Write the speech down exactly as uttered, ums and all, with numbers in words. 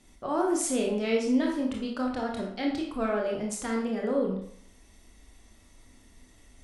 All the same, there is nothing to be got out of empty quarrelling and standing alone.